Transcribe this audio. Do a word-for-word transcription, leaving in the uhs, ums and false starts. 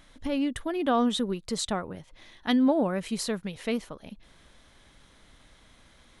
I'll pay you twenty dollars a week to start with, and more if you serve me faithfully.